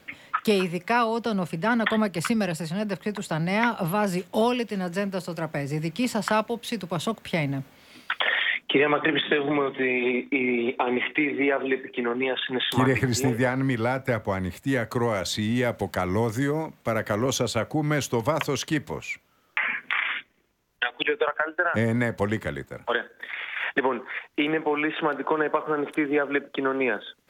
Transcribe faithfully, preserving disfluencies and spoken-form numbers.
Και ειδικά όταν ο Φιντάν, ακόμα και σήμερα στη συνέντευξή του στα Νέα, βάζει όλη την ατζέντα στο τραπέζι. Η δική σας άποψη του Πασόκ ποια είναι? Κυρία Μακρύ, πιστεύουμε ότι η ανοιχτή διάβλη επικοινωνίας είναι σημαντική. Κύριε Χριστίδη, αν μιλάτε από ανοιχτή ακρόαση ή από καλώδιο, παρακαλώ σας ακούμε στο βάθος κήπος. Ακούτε τώρα καλύτερα? Ε, ναι, πολύ καλύτερα. Ωραία. Λοιπόν, είναι πολύ σημαντικό να υπάρχουν ανοιχτοί διάβλοι επικοινωνίας.